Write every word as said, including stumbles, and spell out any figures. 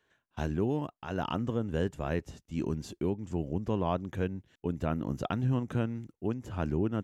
Hallo alle anderen weltweit, die uns irgendwo runterladen können und dann uns anhören können. Und hallo